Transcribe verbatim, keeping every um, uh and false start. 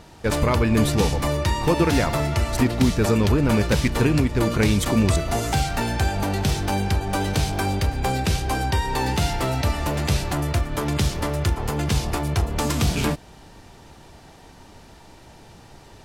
З правильним словом. Ходорлява. Слідкуйте за новинами та підтримуйте українську музику.